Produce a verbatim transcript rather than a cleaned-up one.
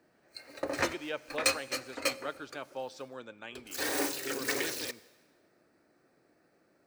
Look at the F plus rankings this week. Rutgers now falls somewhere in the nineties. They were missing